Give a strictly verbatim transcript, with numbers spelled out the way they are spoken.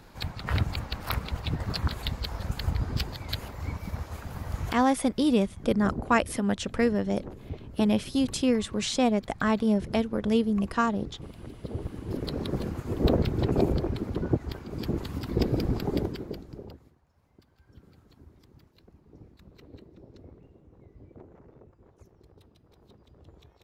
Alice and Edith did not quite so much approve of it, and a few tears were shed at the idea of Edward leaving the cottage.